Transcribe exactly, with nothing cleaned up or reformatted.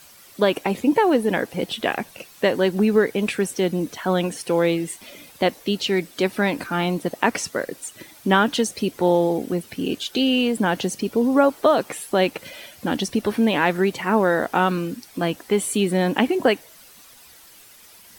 like, I think that was in our pitch deck, that like we were interested in telling stories that featured different kinds of experts, not just people with P H Ds, not just people who wrote books, like not just people from the ivory tower. Um, like this season, I think like